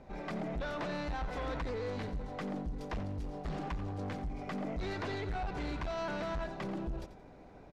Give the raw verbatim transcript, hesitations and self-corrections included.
No way I forget. If it no be God.